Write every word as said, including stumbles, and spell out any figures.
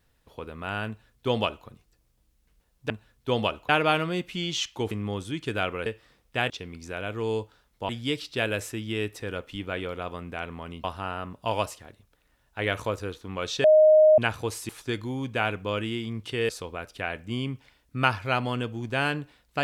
خود من دنبال کنید. دنبال کنید. در برنامه پیش گفتیم موضوعی که درباره در چه میگذره رو با یک جلسه تراپی و یا روان درمانی با هم آغاز کردیم. اگر خاطرتون باشه نخستین گفتگو درباره اینکه صحبت کردیم محرمانه بودن و